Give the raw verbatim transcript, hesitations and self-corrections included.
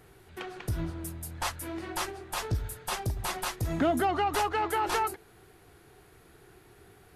Go, go, go, go, go, go, go!